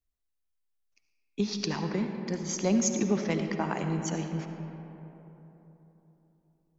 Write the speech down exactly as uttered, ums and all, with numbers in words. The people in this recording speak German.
Ich glaube, dass es längst überfällig war, einen solchen